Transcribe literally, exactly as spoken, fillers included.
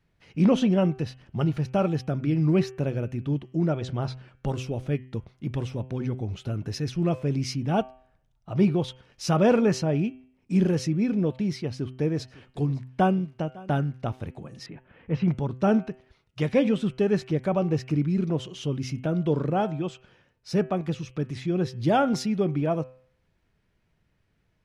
Y no sin antes manifestarles también nuestra gratitud una vez más por su afecto y por su apoyo constantes. Es una felicidad, amigos, saberles ahí y recibir noticias de ustedes con tanta, tanta frecuencia. Es importante que aquellos de ustedes que acaban de escribirnos solicitando radios sepan que sus peticiones ya han sido enviadas